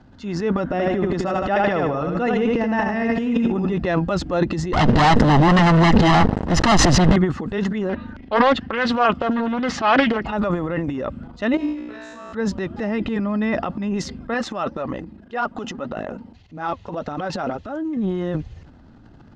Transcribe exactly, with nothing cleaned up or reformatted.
चीज़ें बताई कि साला क्या क्या हुआ। उनका ये कहना है कि उनके कैंपस पर किसी अज्ञात लोगों ने हमला किया, इसका सीसीटीवी फुटेज भी है और आज प्रेस वार्ता में उन्होंने सारी घटना का विवरण दिया। चलिए प्रेस देखते हैं कि इन्होंने अपनी इस प्रेस वार्ता में क्या कुछ बताया। मैं आपको बताना चाह रहा था ये